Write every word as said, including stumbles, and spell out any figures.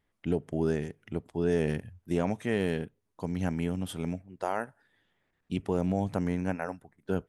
lo pude, lo pude, digamos que con mis amigos nos solemos juntar y podemos también ganar un poquito de